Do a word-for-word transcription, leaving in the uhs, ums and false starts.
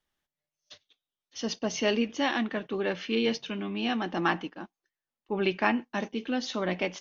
S'especialitza en cartografia i astronomia matemàtica, publicant articles sobre aquests temes.